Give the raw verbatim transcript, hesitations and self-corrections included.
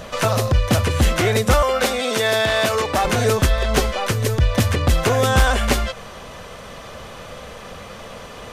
Ìrìn tó ń rìn yẹn ló pa mí o.